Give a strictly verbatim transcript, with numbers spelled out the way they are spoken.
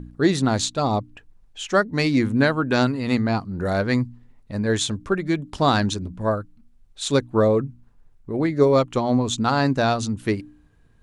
Reason I stopped, struck me you've never done any mountain driving, and there's some pretty good climbs in the park. Slick road, but we go up to almost nine thousand feet.